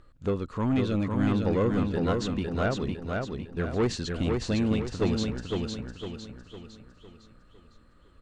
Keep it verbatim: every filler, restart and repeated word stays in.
Though the cronies on the ground below them did not speak loudly, loudly, their voices came plainly to the listeners.